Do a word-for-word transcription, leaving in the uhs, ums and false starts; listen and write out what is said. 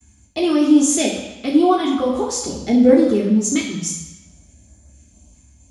Anyway, he's sick, and he wanted to go coasting, and Birdie gave him his mittens.